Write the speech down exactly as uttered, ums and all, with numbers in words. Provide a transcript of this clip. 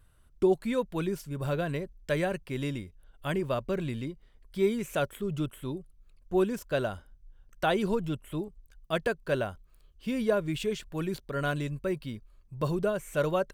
Tokyo police विभागाने तयार केलेली आणि वापरलेली केई सात्सुजुत्सू, पोलिस कला, ताईहो जुत्सू, अटक कला ही या विशेष पोलिस प्रणालींपैकी बहुधा सर्वात